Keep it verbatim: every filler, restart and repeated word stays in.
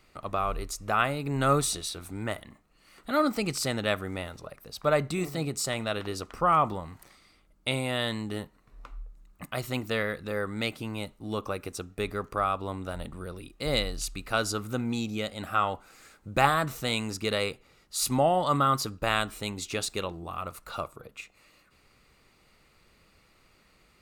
about its diagnosis of men. And I don't think it's saying that every man's like this, but I do think it's saying that it is a problem. And I think they're they're making it look like it's a bigger problem than it really is because of the media and how bad things get a small amounts of bad things just get a lot of coverage.